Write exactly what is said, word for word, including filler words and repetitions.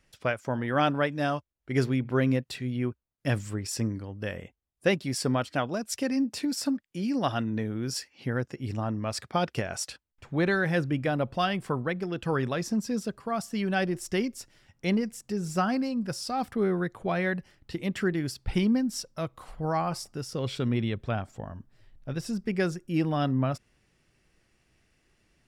platform you're on right now, because we bring it to you every single day. Thank you so much. Now let's get into some Elon news here at the Elon Musk Podcast. Twitter has begun applying for regulatory licenses across the United States, and it's designing the software required to introduce payments across the social media platform. Now, this is because Elon Musk